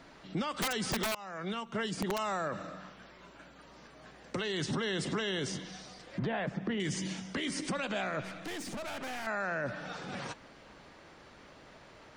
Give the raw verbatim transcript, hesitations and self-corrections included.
No crazy war, no crazy war. Please, please, please. Yes, peace. Peace forever. Peace forever.